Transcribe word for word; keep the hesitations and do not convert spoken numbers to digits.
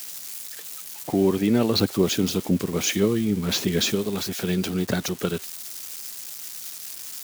Coordina les actuacions de comprovació i investigació de les diferents unitats operatives.